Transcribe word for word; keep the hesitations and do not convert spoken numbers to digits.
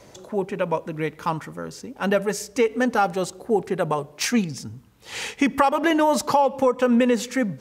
quoted about the great controversy, and every statement I've just quoted about treason. He probably knows Cole Porter ministry